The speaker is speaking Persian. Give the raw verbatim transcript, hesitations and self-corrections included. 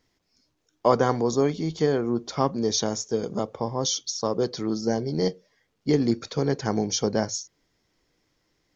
آدم بزرگی که رو تاب نشسته و پاهاش ثابت رو زمینه یه لیپتون تموم شده‌ست